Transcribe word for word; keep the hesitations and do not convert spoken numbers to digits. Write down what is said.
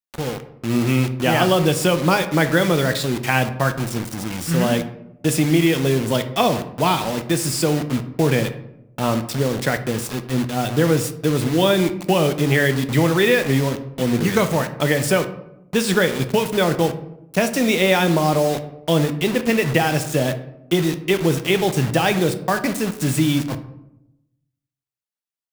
Cool. Mm-hmm. Yeah, yeah, I love this. So my, my grandmother actually had Parkinson's disease. So mm-hmm. like this immediately was like, oh, wow, like this is so important um, to be able to track this. And, and uh, there was there was one quote in here. Do you want to read it or do you want, want me to You go it? for it. Okay, so this is great. The quote from the article, testing the A I model on an independent data set, it, it was able to diagnose Parkinson's disease